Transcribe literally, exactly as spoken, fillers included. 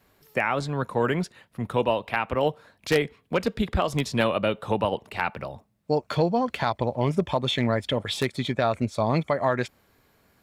thousand recordings from Cobalt Capital. Jay, what do Peak Pals need to know about Cobalt Capital? Well, Cobalt Capital owns the publishing rights to over sixty-two thousand songs by artists